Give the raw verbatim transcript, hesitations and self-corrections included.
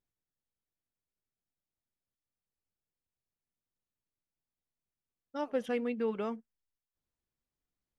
No, pues soy muy duro.